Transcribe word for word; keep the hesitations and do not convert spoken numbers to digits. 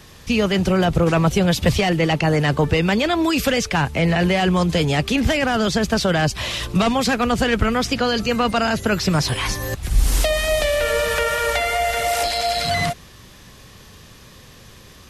Dentro de la programación especial de la cadena COPE. Mañana muy fresca en la aldea almonteña, quince grados a estas horas. Vamos a conocer el pronóstico del tiempo para las próximas horas.